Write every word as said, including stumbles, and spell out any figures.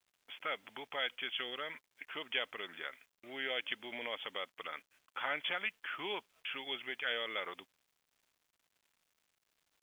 bu paytgacha ham ko'p gapirilgan. U yoki bu munosabat bilan qanchalik ko'p shu o'zbek ayollari